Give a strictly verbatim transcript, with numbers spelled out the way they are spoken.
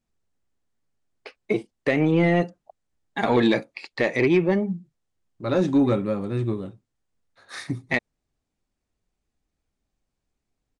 التانية أقول لك تقريبا. بلاش جوجل بقى، بلاش جوجل.